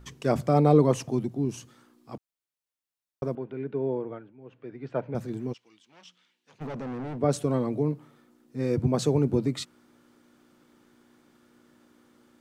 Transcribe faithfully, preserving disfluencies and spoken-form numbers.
και αυτά ανάλογα στους κωδικούς αποτελείται ο Οργανισμός Παιδική Σταθμή Αθλητισμός Πολιτισμός. Έχουν κατανοηθεί βάσει των αναγκών ε, που μας έχουν υποδείξει.